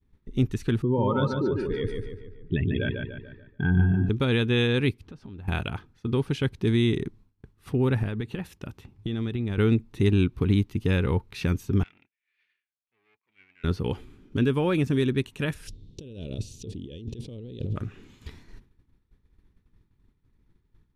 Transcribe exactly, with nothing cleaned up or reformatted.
inte skulle få vara skolchef längre. Det började ryktas om det här. Så då försökte vi få det här bekräftat genom att ringa runt till politiker och tjänstemän och så. Men det var ingen som ville bekräfta det där, Sofia, inte i förväg i alla fall.